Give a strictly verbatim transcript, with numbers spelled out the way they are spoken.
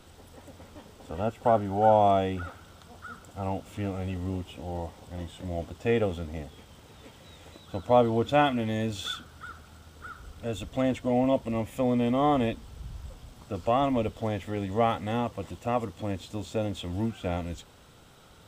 So that's probably why I don't feel any roots or any small potatoes in here. So probably what's happening is, as the plant's growing up and I'm filling in on it, the bottom of the plant's really rotting out, but the top of the plant's still sending some roots out, and it's